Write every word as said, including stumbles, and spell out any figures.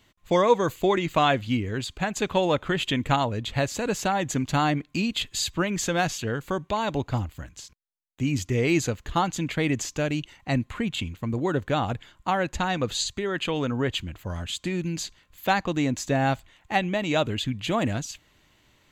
For over forty-five years, Pensacola Christian College has set aside some time each spring semester for Bible conference. These days of concentrated study and preaching from the Word of God are a time of spiritual enrichment for our students, faculty and staff, and many others who join us.